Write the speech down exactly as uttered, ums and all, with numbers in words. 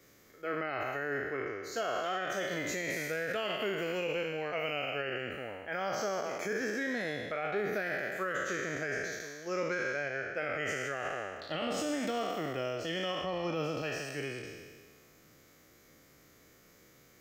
their mouth very quickly. So, not gonna take any chances there. Dog food's a little bit more of an upgrade than corn. And also, it could just be me, but I do think fresh chicken tastes just a little bit better than a piece of dry corn. And I'm assuming dog food does, even though it probably doesn't taste as good as it